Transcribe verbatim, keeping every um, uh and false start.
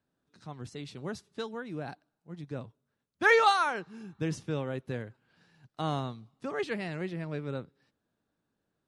conversation. Where's Phil? Where are you at? Where'd you go? There you are. There's Phil right there. Um, Phil, raise your hand. Raise your hand. Wave it up.